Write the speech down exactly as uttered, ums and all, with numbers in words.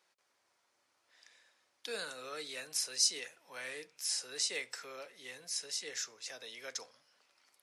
盾额岩瓷蟹为瓷蟹科岩瓷蟹属下的一个种。